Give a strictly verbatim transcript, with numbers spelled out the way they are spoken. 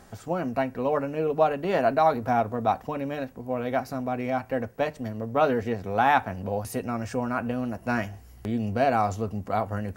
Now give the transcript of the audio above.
I swim, thank the Lord I knew what I did. I doggy paddled for about twenty minutes before they got somebody out there to fetch me. And my brother's just laughing, boy, sitting on the shore not doing a thing. You can bet I was looking out for a new